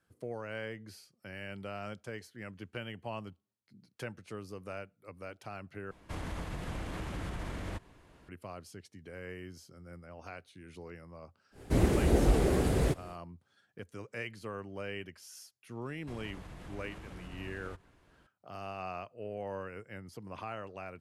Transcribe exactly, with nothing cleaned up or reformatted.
four eggs, and uh, it takes, you know, depending upon the temperatures of that of that time period, thirty-five, sixty days, and then they'll hatch usually in the late summer. Um, if the eggs are laid extremely late in the year, uh, or in some of the higher latitudes,